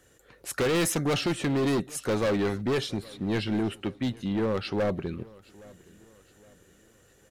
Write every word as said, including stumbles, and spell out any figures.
«Скорее соглашусь умереть, — сказал я в бешенстве, — нежели уступить ее Швабрину».